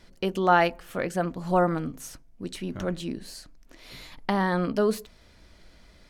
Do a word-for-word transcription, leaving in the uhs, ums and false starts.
it like, for example, hormones which we yeah. produce. And those